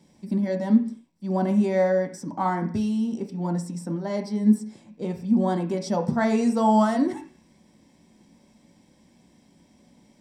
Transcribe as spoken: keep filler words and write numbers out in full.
You can hear them. If you want to hear some R and B, if you want to see some legends, if you want to get your praise on,